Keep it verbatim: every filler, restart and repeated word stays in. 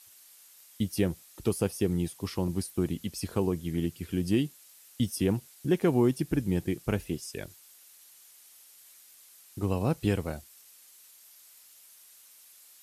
И тем, кто совсем не искушен в истории и психологии великих людей, и тем, для кого эти предметы – профессия. Глава первая.